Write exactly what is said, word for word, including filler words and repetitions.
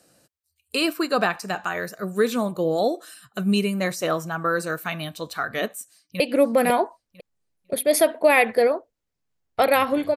If we go back to that buyer's original goal of meeting their sales numbers or financial targets, एक group बनाओ, उसमें सबको add करो और राहुल को